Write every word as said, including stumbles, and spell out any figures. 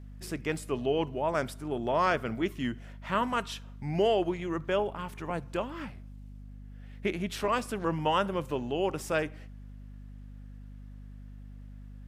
this against the Lord while I'm still alive and with you, how much more will you rebel after I die? He, he tries to remind them of the law, to say,